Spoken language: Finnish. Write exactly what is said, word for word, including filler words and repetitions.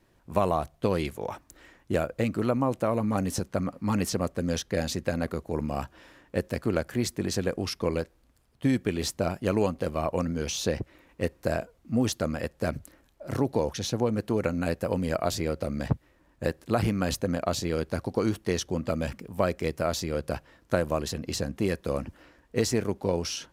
valaa toivoa. Ja en kyllä malta olla mainitsematta myöskään sitä näkökulmaa, että kyllä kristilliselle uskolle tyypillistä ja luontevaa on myös se, että muistamme, että rukouksessa voimme tuoda näitä omia asioitamme, että lähimmäistämme asioita, koko yhteiskuntamme vaikeita asioita taivaallisen Isän tietoon. Esirukous,